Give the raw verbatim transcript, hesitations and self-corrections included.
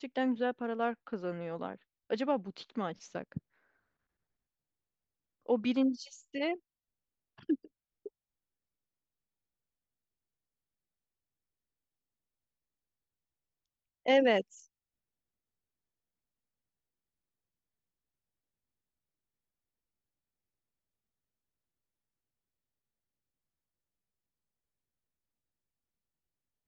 Gerçekten güzel paralar kazanıyorlar. Acaba butik mi açsak? O birincisi. Evet.